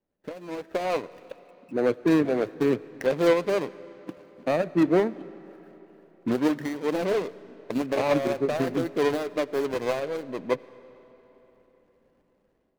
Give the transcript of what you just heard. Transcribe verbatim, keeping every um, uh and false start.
Sir नमस्कार। नमस्ते नमस्ते, कैसे हो सर? हाँ ठीक हो? बिल्कुल ठीक हो ना सर? कोरोना इतना तेज बढ़ रहा है बस